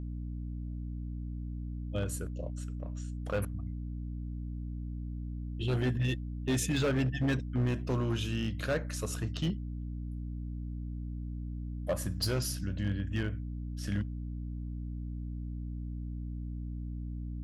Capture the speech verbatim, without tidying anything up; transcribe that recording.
Ouais, c'est tard, c'est tard. C'est très vrai. J'avais dit, et si j'avais dit myth- mythologie grecque, ça serait qui? Ah, c'est Zeus, le dieu des dieux. C'est lui.